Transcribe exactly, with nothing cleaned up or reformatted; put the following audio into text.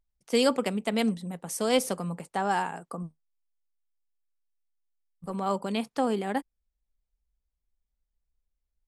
Te digo porque a mí también me pasó eso, como que estaba, como, ¿cómo hago con esto? Y la verdad